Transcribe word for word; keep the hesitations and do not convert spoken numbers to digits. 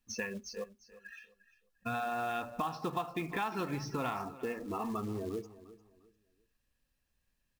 senso. Uh, pasto fatto in casa o ristorante? Mamma mia, questo